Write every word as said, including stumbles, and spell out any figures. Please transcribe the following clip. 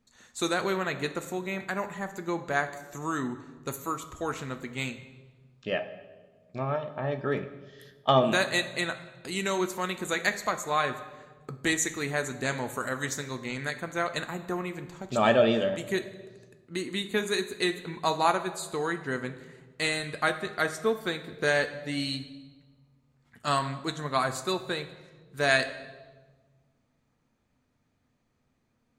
So that way when I get the full game, I don't have to go back through the first portion of the game. Yeah. No, I, I agree. Um, that and, and you know, it's funny because like Xbox Live basically has a demo for every single game that comes out, and I don't even touch it. No, I don't either. Because because it's it's a lot of it's story driven, and I think I still think that the um which I still think that